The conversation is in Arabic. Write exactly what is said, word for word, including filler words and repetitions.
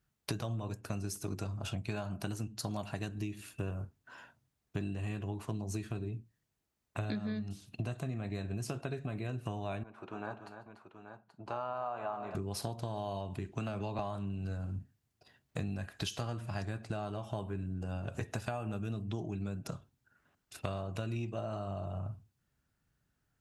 تدمر الترانزستور ده. عشان كده انت لازم تصنع الحاجات دي في في اللي هي الغرفة النظيفة دي. أم، مهم. ده تاني مجال. بالنسبة لتالت مجال فهو علم الفوتونات. ده يعني ببساطة بيكون عبارة عن إنك تشتغل في حاجات لها علاقة بالتفاعل ما بين الضوء والمادة. فده ليه بقى